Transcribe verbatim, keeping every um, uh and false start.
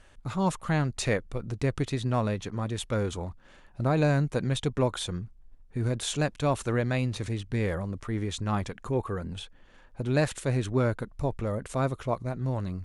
A half-crown tip put the deputy's knowledge at my disposal, and I learned that Mister Bloxham, who had slept off the remains of his beer on the previous night at Corcoran's, had left for his work at Poplar at five o'clock that morning.